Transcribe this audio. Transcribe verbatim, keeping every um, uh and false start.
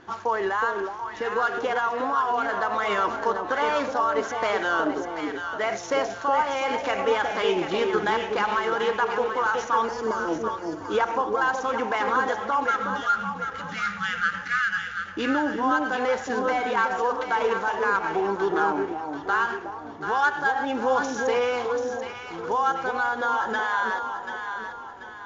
Foi lá, chegou aqui, era uma hora da manhã, ficou três horas esperando. Deve ser só ele que é bem atendido, né? Porque a maioria da população não. E a população de Uberlândia toma vergonha na cara e não vota nesses vereadores daí vagabundo, não, tá? Vota em você, vota na... na, na